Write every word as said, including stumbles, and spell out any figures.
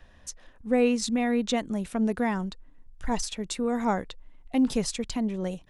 raised Mary gently from the ground, pressed her to her heart, and kissed her tenderly.